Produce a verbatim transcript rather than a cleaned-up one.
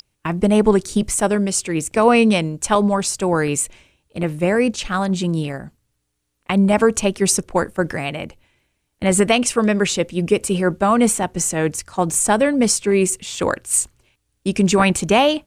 I've been able to keep Southern Mysteries going and tell more stories in a very challenging year. I never take your support for granted. And as a thanks for membership, you get to hear bonus episodes called Southern Mysteries Shorts. You can join today